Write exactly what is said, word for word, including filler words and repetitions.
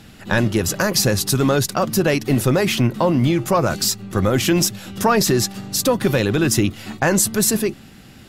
and gives access to the most up-to-date information on new products, promotions, prices, stock availability, and specific